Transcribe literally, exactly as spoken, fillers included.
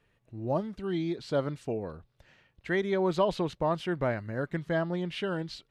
one three seven four. Tradio is also sponsored by American Family Insurance,